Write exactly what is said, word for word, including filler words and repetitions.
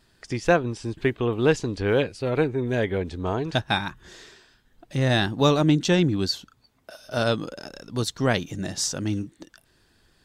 sixty-seven since people have listened to it, so I don't think they're going to mind. Yeah, well, I mean, Jamie was uh, was great in this. I mean,